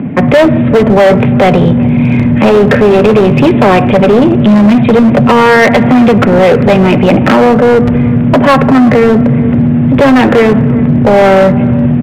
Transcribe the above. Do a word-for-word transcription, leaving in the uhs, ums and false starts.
Practice with word study. I created a seesaw activity, and my students are assigned a group. They might be an owl group, a popcorn group, a donut group, or